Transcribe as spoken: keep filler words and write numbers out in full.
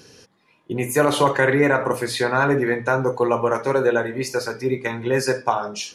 Iniziò la sua carriera professionale diventando collaboratore della rivista satirica inglese "Punch".